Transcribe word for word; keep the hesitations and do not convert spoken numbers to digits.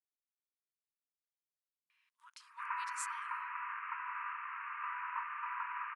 What do you want me to say?